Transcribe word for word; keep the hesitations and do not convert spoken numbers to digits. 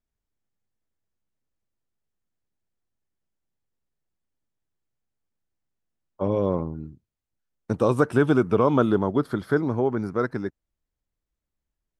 اه، انت قصدك ليفل الدراما اللي موجود في الفيلم هو بالنسبه لك اللي